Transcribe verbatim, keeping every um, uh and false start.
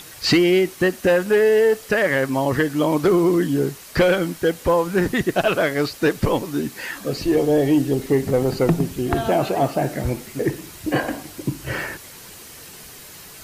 Si t'étais venu, t'aurais mangé de l'andouille. Comme t'es pas venu, elle a resté pendue. Aussi, il avait ri, je sais que j'avais sorti. Il était en cinquante.